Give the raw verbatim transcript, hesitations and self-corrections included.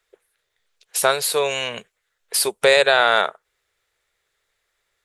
Samsung supera